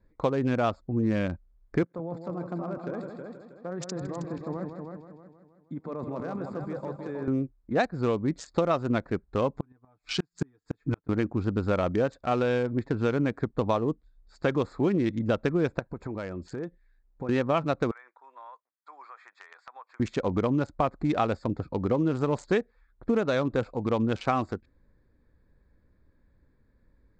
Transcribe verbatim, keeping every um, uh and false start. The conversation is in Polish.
Kolejny raz u mnie Kryptołowca na kanale, cześć. Cześć, cześć, cześć, I porozmawiamy sobie o tym, jak zrobić sto razy na krypto, ponieważ wszyscy jesteśmy na tym rynku, żeby zarabiać, ale myślę, że rynek kryptowalut z tego słynie i dlatego jest tak pociągający, ponieważ na tym rynku no, dużo się dzieje. Są oczywiście ogromne spadki, ale są też ogromne wzrosty, które dają też ogromne szanse.